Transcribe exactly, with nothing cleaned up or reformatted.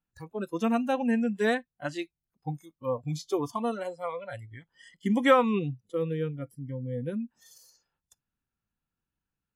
당권에 도전한다고는 했는데 아직 본격, 어, 공식적으로 선언을 한 상황은 아니고요. 김부겸 전 의원 같은 경우에는